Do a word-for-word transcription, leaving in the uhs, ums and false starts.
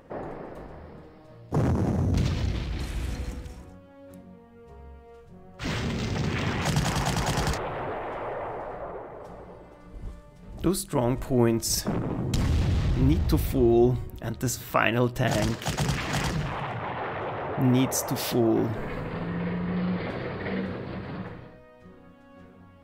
Those strong points need to fall, and this final tank needs to fall.